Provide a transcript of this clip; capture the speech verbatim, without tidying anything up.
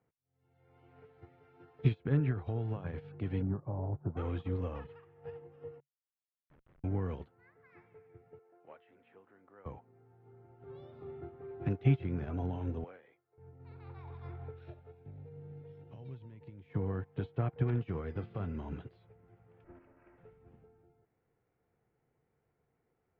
You spend your whole life giving your all to those you love. The world. Watching children grow. And teaching them along the way. Always making sure to stop to enjoy the fun moments.